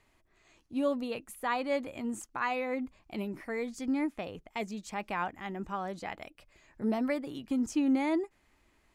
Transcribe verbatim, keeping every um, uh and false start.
You'll be excited, inspired, and encouraged in your faith as you check out Unapologetic. Remember that you can tune in